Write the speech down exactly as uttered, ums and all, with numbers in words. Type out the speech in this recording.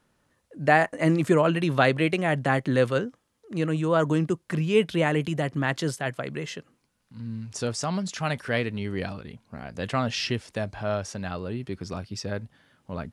That, and if you're already vibrating at that level, you know, you are going to create reality that matches that vibration. Mm, so if someone's trying to create a new reality, right, they're trying to shift their personality because, like you said, or like